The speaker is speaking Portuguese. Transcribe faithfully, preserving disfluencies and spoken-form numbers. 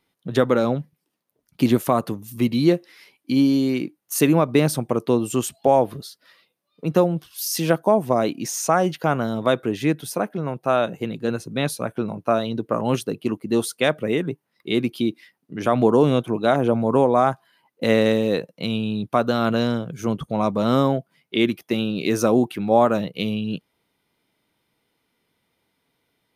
de Abraão, que de fato viria e seria uma bênção para todos os povos. Então, se Jacó vai e sai de Canaã, vai para o Egito, será que ele não está renegando essa bênção? Será que ele não está indo para longe daquilo que Deus quer para ele? Ele que já morou em outro lugar, já morou lá é, em Padã Arã junto com Labão, ele que tem Esaú que mora em